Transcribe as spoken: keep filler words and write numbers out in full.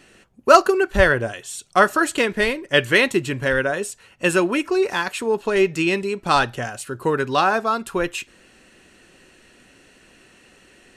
Welcome to Paradise. Our first campaign, Advantage in Paradise, is a weekly actual play D and D podcast recorded live on Twitch